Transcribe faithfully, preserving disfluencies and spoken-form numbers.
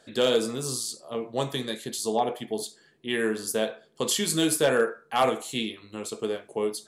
he does, and this is uh, one thing that catches a lot of people's ears, is that he'll choose notes that are out of key. Notice I put that in quotes.